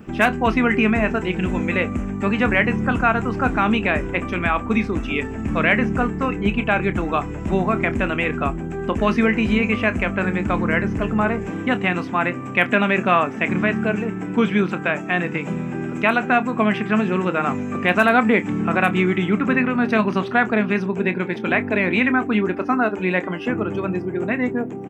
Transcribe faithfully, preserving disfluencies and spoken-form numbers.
शायद पॉसिबिलिटी हमें ऐसा देखने को मिले, क्योंकि जब रेड स्कल का आ रहा है तो उसका काम ही क्या है एक्चुअल में, आप खुद ही सोचिए। तो रेड स्कल तो एक ही टारगेट होगा, वो होगा कैप्टन अमेरिका। तो पॉसिबिलिटी ये है कि शायद कैप्टन अमेरिका को रेड स्कल मारे या थैनोस मारे, कैप्टन अमेरिका सेक्रीफाइस कर ले, कुछ भी हो सकता है, एनीथिंग। तो क्या लगता है आपको कमेंट सेक्शन में जरूर बताना। तो कैसा लगा अपडेट? अगर आप ये वीडियो यूट्यूब पे देख रहे हो मेरे चैनल को सब्सक्राइब करें, फेसबुक पे देख रहे हो पेज को लाइक करें। रियली में आपको ये वीडियो पसंद आया तो प्लीज लाइक कमेंट शेयर करो। जो बंदे इस वीडियो को नहीं देख रहे